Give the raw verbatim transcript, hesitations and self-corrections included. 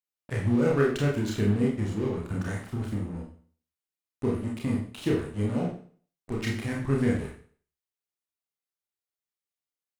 And whoever it touches can make his will and come back to the funeral. But you can't cure it, you know? But you can prevent it.